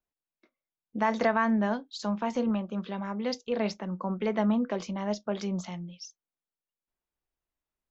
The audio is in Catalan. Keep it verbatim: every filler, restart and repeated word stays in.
D'altra banda, són fàcilment inflamables i resten completament calcinades pels incendis.